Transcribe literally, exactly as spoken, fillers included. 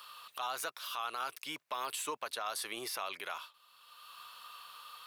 قازق خانات کی پانچ سو پچاسویں سالگرہ۔